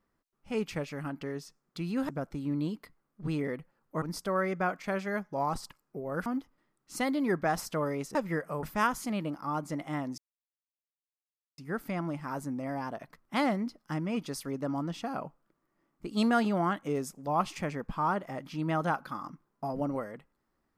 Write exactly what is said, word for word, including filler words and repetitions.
Hey treasure hunters, do you have about the unique, weird, or one story about treasure lost or found? Send in your best stories of your own fascinating odds and ends your family has in their attic, and I may just read them on the show. The email you want is losttreasurepod at gmail dot com, all one word.